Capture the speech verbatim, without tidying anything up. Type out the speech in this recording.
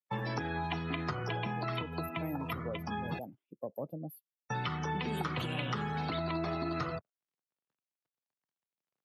Hippopotamus.